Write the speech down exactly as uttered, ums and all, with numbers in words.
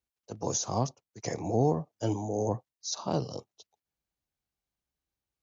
The boy's heart became more and more silent.